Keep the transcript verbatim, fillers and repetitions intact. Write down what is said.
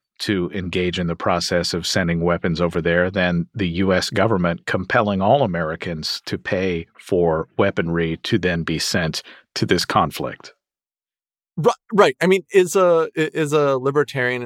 to engage in the process of sending weapons over there than the U S government compelling all Americans to pay for weaponry to then be sent to this conflict. Right. I mean, is a is a libertarian